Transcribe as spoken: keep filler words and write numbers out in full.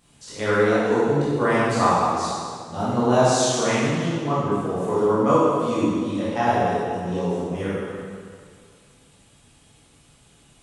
area open to Graham's eyes, nonetheless strange and wonderful for the remote view he had had of it in the oval mirror.